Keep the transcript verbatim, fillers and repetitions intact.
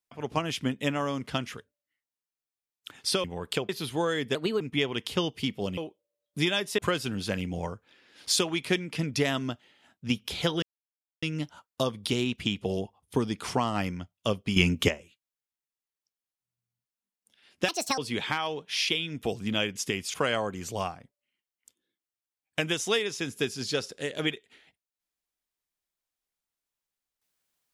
capital punishment in our own country. So, or kill was worried that we wouldn't be able to kill people anymore, the United States prisoners anymore, so we couldn't condemn the killing of gay people for the crime of being gay. That just tells you how shameful the United States priorities lie. And this latest instance is just, I mean,